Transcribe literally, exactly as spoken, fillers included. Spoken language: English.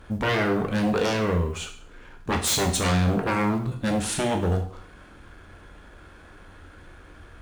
bow and arrows, but since I am old and feeble,